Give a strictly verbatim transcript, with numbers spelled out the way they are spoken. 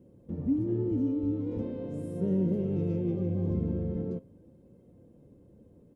Be safe.